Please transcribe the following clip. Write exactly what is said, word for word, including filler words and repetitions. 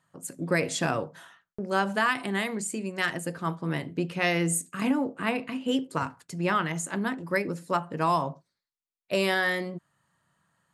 It's a great show. Love that. And I'm receiving that as a compliment because I don't, I, I hate fluff, to be honest. I'm not great with fluff at all. And